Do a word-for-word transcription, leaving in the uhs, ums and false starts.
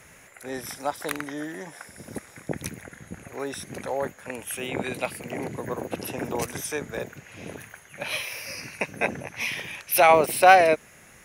There's nothing new. At least I can see there's nothing new. Look, I've got to pretend I just said that. So I was saying